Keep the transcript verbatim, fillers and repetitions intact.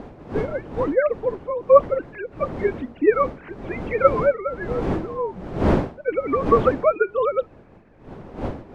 Me vais a follar, por favor. Porque si quiero, si quiero ver la diversión. En los otros hay pan de todas las